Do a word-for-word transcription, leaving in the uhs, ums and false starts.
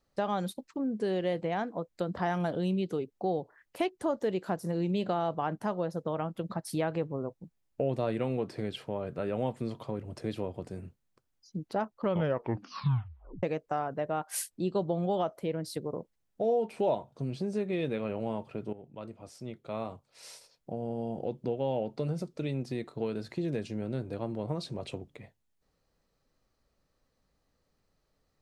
등장하는 소품들에 대한 어떤 다양한 의미도 있고 캐릭터들이 가지는 의미가 많다고 해서 너랑 좀 같이 이야기해 보려고. 어, 나 이런 거 되게 좋아해. 나 영화 분석하고 이런 거 되게 좋아하거든. 진짜? 어, 그러면 약간 되겠다. 내가 이거 뭔 거 같아 이런 식으로. 어, 좋아. 그럼 신세계 내가 영화 그래도 많이 봤으니까, 어, 어, 너가 어떤 해석들인지 그거에 대해서 퀴즈 내주면은 내가 한번 하나씩 맞춰볼게.